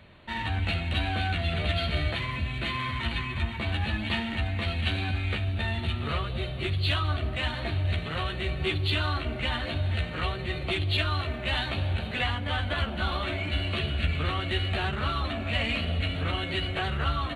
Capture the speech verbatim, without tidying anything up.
Бродит девчонка, бродит девчонка, бродит девчонка, взгляд озорной, бродит сторонкой, бродит сторонкой.